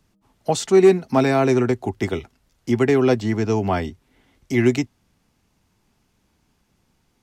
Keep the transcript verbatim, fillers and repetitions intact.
Australian മലയാളികളുടെ കുട്ടികൾ ഇവിടെയുള്ള ജീവിതവുമായി ഇഴുകി